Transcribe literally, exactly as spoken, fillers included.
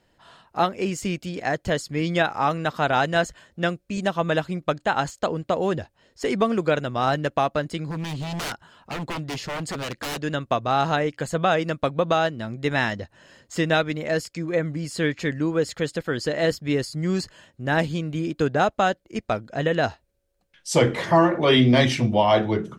Ang A C T at Tasmania ang nakaranas ng pinakamalaking pagtaas taon-taon. Sa ibang lugar naman, napapansing humihina ang kondisyon sa merkado ng pabahay kasabay ng pagbaba ng demand. Sinabi ni S Q M researcher Louis Christopher sa S B S News na hindi ito dapat ipag-alala. So currently nationwide we've